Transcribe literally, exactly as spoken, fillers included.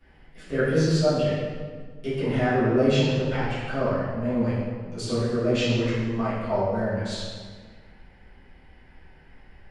If there is a subject, it can have a relation to the patch of color, namely, the sort of relation which we might call awareness.